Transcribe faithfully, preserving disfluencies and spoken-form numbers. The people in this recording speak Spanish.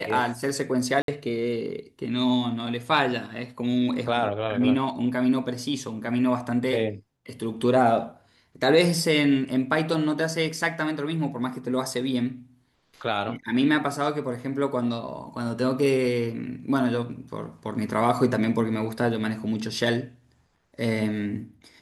al ser secuenciales que, que no, no le falla, es como un, es un Claro, claro, claro. camino, un camino preciso, un camino bastante Sí, estructurado. Tal vez en, en Python no te hace exactamente lo mismo, por más que te lo hace bien. Eh, claro. A mí me ha pasado que, por ejemplo, cuando, cuando tengo que, bueno, yo por, por mi trabajo y también porque me gusta, yo manejo mucho Shell. Eh,